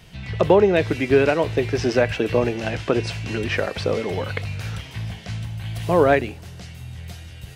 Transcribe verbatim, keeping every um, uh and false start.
A boning knife would be good. I don't think this is actually a boning knife, but it's really sharp, so it'll work. Alrighty.